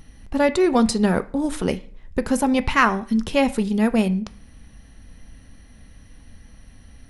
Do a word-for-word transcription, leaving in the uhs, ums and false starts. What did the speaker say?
But I do want to know awfully, because I'm your pal and care for you no end.